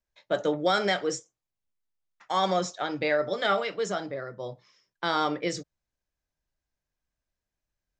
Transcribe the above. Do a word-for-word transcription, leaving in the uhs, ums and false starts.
But the one that was almost unbearable, no, it was unbearable, um, is